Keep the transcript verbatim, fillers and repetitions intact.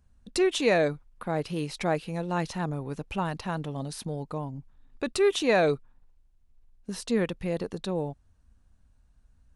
"Bertuccio!" cried he, striking a light hammer with a pliant handle on a small gong. "Bertuccio!" The steward appeared at the door.